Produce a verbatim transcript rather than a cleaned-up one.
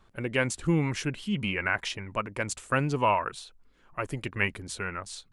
And against whom should he be in action but against friends of ours? I think it may concern us.